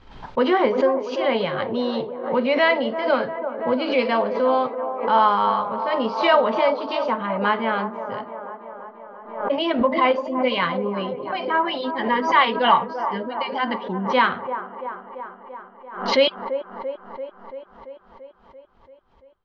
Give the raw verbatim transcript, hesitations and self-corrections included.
我就很生气了呀！你，我觉得你这种，我就觉得我说，呃，我说你需要我现在去接小孩吗？这样子，肯定很不开心的呀，因为因为他会影响到下一个老师会对他的评价，所以。